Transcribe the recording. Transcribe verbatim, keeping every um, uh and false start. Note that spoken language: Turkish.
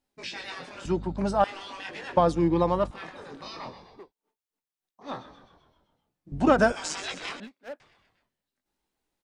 şeriatımız, hukukumuz aynı olmayabilir. Bazı uygulamalar farklıdır. Doğru. Ama burada özellikle